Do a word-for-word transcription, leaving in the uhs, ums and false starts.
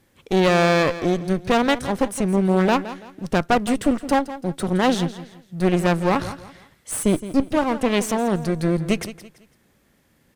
Et, euh, et de permettre en fait ces moments-là où tu n'as pas du tout le temps au tournage de les avoir, c'est hyper intéressant de, de, d'expliquer